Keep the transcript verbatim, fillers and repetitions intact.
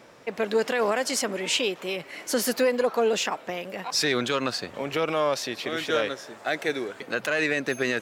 E per due o tre ore ci siamo riusciti, sostituendolo con lo shopping. Sì, un giorno sì. Un giorno sì, ci un riuscirei. Giorno sì. Anche due. Da tre diventa impegnativo.